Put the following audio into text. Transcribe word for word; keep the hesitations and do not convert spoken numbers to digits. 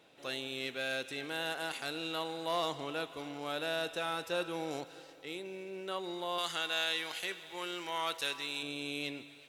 طيبات ما أحل الله لكم ولا تعتدوا إن الله لا يحب المعتدين